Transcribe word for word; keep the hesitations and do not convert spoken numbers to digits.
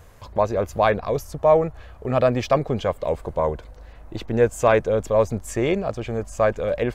quasi als Wein auszubauen und hat dann die Stammkundschaft aufgebaut. Ich bin jetzt seit äh, zweitausendzehn, also schon jetzt seit äh, elf